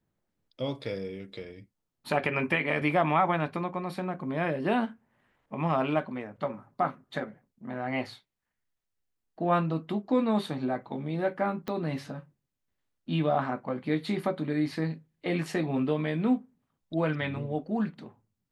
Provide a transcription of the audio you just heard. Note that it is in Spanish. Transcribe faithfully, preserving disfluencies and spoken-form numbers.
Ok, ok. O sea, que no ente- que digamos, ah, bueno, esto no conocen la comida de allá, vamos a darle la comida, toma, pa, chévere, me dan eso. Cuando tú conoces la comida cantonesa y vas a cualquier chifa, tú le dices el segundo menú o el menú oculto.